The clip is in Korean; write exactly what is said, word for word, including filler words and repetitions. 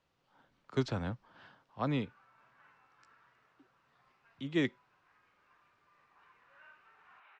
그렇지 않아요? 아니 이게